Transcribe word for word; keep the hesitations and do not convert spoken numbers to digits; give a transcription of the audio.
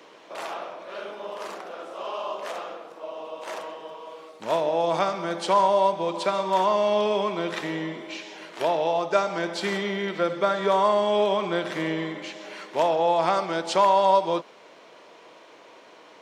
با همه تاب و توان خیش، با دم تیغ بیان خیش، با همه تاب و